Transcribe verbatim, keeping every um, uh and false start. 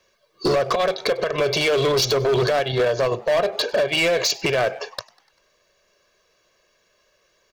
L'acord que permetia l'ús de Bulgària del port havia expirat.